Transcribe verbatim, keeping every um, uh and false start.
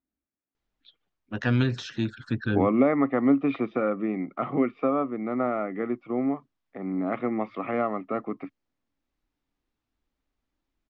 ما كملتش ليه في الفكرة دي؟ والله ما كملتش لسببين. اول سبب ان انا جالي تروما، ان اخر مسرحيه عملتها كنت